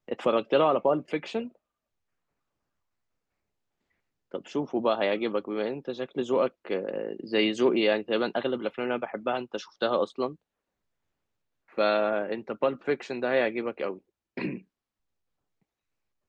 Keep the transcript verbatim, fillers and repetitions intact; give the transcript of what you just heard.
اتفرجت له على بالب فيكشن؟ طب شوفه بقى هيعجبك، بما ان انت شكل ذوقك آه، زي ذوقي، يعني تقريبا اغلب الافلام اللي انا بحبها انت شفتها اصلا. فانت بالب فيكشن ده هيعجبك قوي.